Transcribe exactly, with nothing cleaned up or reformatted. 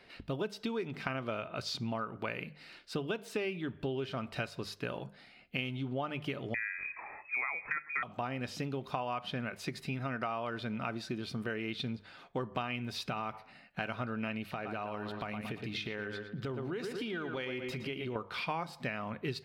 But let's do it in kind of a, a smart way. So let's say you're bullish on Tesla still, and you want to get long, buying a single call option at sixteen hundred dollars, and obviously there's some variations, or buying the stock at one hundred ninety-five dollars, buying fifty shares. The riskier way to get your cost down is